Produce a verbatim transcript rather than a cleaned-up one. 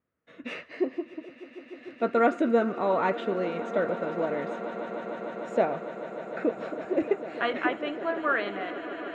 But the rest of them all actually start with those letters. So, cool. I I think when we're in it